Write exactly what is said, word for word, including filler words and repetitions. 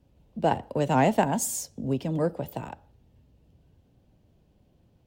But with I F S, we can work with that.